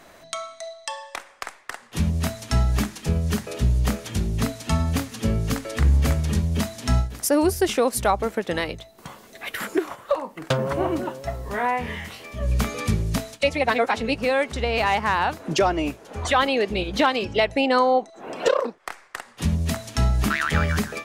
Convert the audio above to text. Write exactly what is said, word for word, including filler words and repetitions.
So who's the showstopper for tonight? I don't know. Right. Day three at Bangalore Fashion Week. Here today I have Johnny. Johnny with me. Johnny, let me know